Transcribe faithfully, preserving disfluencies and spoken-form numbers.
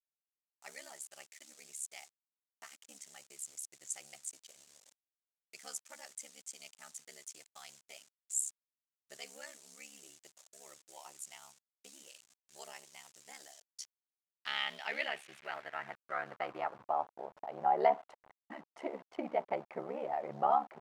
I realised that I couldn't really step back into my business with the same message anymore. Because productivity and accountability are fine things, but they weren't really the core of what I was now being, what I had now developed. And I realised as well that I had thrown the baby out with the bathwater. You know, I left a two, two-decade career in marketing